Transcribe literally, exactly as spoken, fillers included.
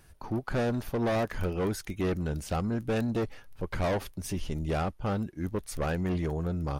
Kukan Verlag herausgegebenen Sammelbände verkauften sich in Japan über zwei Millionen Mal.